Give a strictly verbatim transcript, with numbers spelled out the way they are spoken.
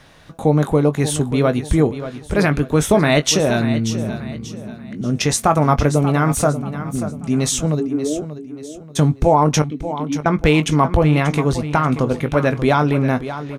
come quello che come subiva quello di che più. Subiva di per esempio in questo match, questo match mh, non c'è stata una predominanza di nessuno di nessuno di nessuno c'è un po' a un certo punto Rampage, ma poi neanche così tanto, perché poi Darby Allin